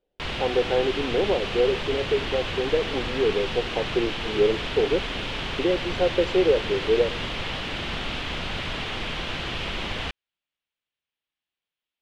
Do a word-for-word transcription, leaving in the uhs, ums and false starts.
Tam detayını bilmiyorum ama gerektiğine tek baktığında uyuyor. Böyle çok tatlı bir görüntüsü oluyor. Bir de biz hatta şey de yapıyoruz. Böyle